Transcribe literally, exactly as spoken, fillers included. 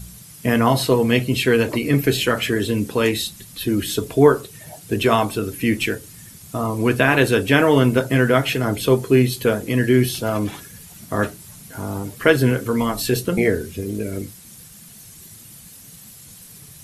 and also making sure that the infrastructure is in place to support the jobs of the future. Um, with that as a general in- introduction, I'm so pleased to introduce um, our uh, president of Vermont System. Years, and um,